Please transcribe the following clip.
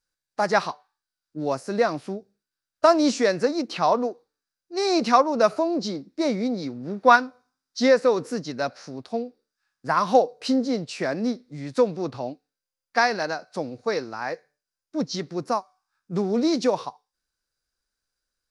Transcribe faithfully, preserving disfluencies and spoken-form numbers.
大家好，我是亮叔。当你选择一条路，另一条路的风景便与你无关，接受自己的普通，然后拼尽全力与众不同。该来的总会来，不急不躁，努力就好。